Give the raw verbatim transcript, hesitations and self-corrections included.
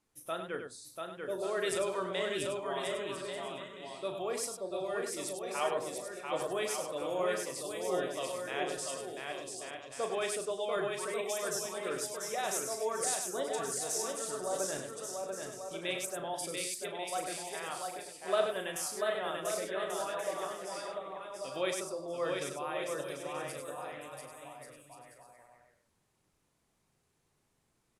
thunders. Thunders. The Lord is over many. Over many. The voice of the Lord is powerful. The voice of the Lord is full of majesty. The voice of the Lord breaks the cedars. Yes, the Lord splinters the cedars of Lebanon. He makes them also skip like a calf. Lebanon and Lebanon like a young lion. The voice of the Lord divides the flames of the fire.